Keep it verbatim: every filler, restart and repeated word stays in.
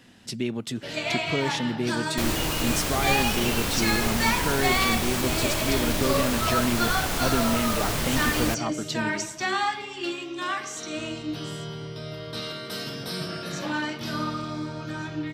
to be able to, to push and to be able to inspire and be able to um, encourage and be able to just to be able to go down a journey with other men, God. Thank you for that opportunity.